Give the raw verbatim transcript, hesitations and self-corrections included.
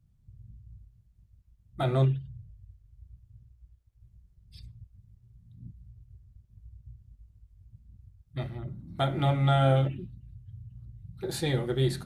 Ma non... Mhm. Ma non... eh, Sì, lo capisco.